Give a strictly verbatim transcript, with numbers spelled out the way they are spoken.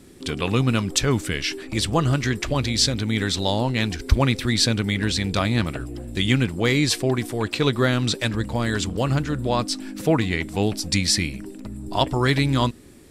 An aluminum towfish is one hundred twenty centimeters long and twenty-three centimeters in diameter. The unit weighs forty-four kilograms and requires one hundred watts, forty-eight volts D C. Operating on